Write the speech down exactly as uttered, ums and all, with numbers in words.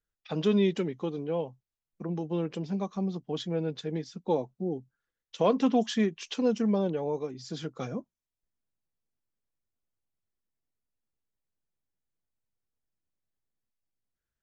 반전이 좀 있거든요. 그런 부분을 좀 생각하면서 보시면은 재미있을 것 같고, 저한테도 혹시 추천해 줄 만한 영화가 있으실까요?